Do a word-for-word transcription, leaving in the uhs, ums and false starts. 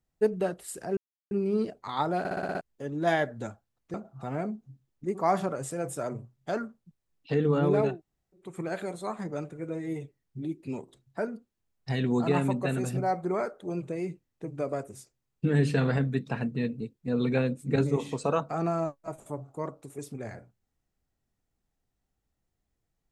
تبدأ تسألني على اللاعب ده. تمام، ليك عشر أسئلة تسألهم. حلو، حلو قوي ده. ولو جبته في الآخر صح يبقى أنت كده إيه ليك نقطة. حلو، حلو أنا جامد ده، هفكر انا في اسم بحب. لاعب دلوقتي وأنت إيه تبدأ بقى تسأل. ماشي، انا بحب التحديات دي. يلا جاهز، جاهز ماشي، للخسارة. أنا فكرت في اسم لاعب.